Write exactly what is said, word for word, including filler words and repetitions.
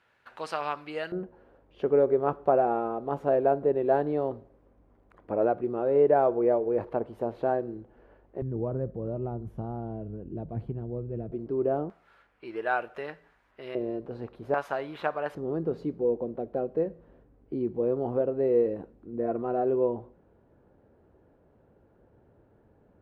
las cosas van bien, yo creo que más para más adelante en el año, para la primavera, voy a, voy a estar quizás ya en, en lugar de poder lanzar la página web de la pintura y del arte. Eh, entonces quizás ahí ya para ese momento sí puedo contactarte y podemos ver de, de armar algo